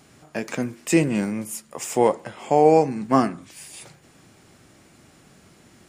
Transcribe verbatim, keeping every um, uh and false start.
a continuance for a whole month.